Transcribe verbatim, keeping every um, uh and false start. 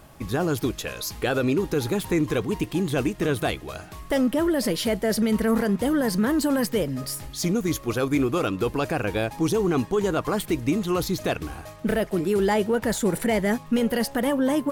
A les dutxes, cada minut es gasta entre vuit i quinze litres d'aigua. Tanqueu les aixetes mentre us renteu les mans o les dents. Si no disposeu d'inodor amb doble càrrega, poseu una ampolla de plàstic dins la cisterna. Recolliu l'aigua que surt freda mentre espereu l'aigua